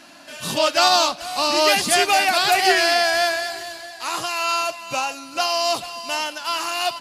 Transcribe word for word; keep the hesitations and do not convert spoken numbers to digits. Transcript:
خدا عاشق منه. احب الله من احب